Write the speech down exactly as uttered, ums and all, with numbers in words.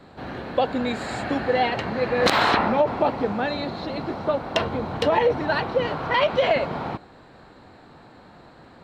Fucking these stupid ass niggas. No fucking money and shit. It's just so fucking crazy. I can't take it.